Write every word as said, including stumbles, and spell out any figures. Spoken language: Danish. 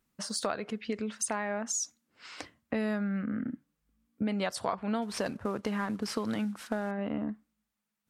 så stort et kapitel for sig også. Øhm, men jeg tror hundrede procent på, at det har en betydning for, øh,